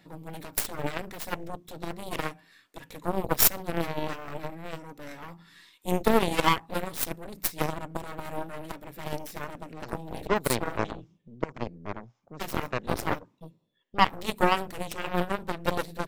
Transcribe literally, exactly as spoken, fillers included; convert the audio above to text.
comunicazione, anche se è brutto da dire, perché comunque essendo nell'Unione Europea, in teoria le nostre polizie dovrebbero avere una via preferenziale per le comunicazioni. Dovrebbero, dovrebbero. Esatto, esatto. Ma dico anche, diciamo, in ordine delle situazioni